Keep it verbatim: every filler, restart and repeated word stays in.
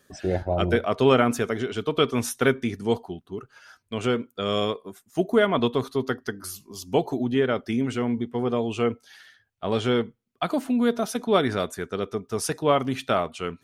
a, te, a tolerancia. Takže že toto je ten stred tých dvoch kultúr. Nože uh, Fukuyama do tohto tak, tak z, z boku udiera tým, že on by povedal, že ale že ako funguje tá sekularizácia, teda ten, ten sekulárny štát, že